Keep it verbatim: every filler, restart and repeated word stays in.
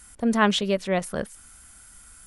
Sometimes she gets restless.